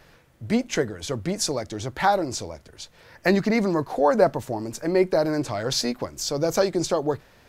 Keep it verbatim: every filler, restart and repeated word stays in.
beat triggers or beat selectors or pattern selectors. And you can even record that performance and make that an entire sequence. So that's how you can start working.